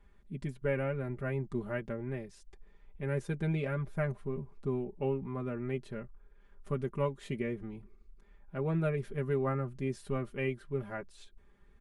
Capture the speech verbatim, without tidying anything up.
It is better than trying to hide a nest, and I certainly am thankful to old Mother Nature for the cloak she gave me. I wonder if every one of these twelve eggs will hatch.